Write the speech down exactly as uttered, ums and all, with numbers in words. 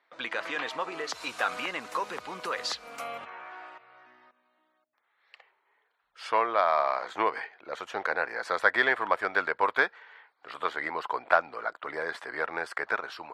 Aplicaciones móviles y también en cope punto es. Son las nueve, las ocho en Canarias. Hasta aquí la información del deporte. Nosotros seguimos contando la actualidad de este viernes, que te resumo